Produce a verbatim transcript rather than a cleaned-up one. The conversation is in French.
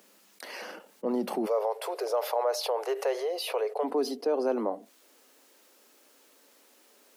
On y trouve avant tout des informations détaillées sur les compositeurs allemands.